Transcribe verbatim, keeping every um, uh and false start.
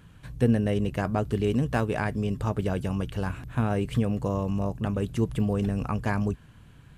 tên này này cả bao tuổi nước tao vì ai miền phò bây giờ dòng mạch là hai nhom có một năm bảy chụp cho môi nâng ông ca mùi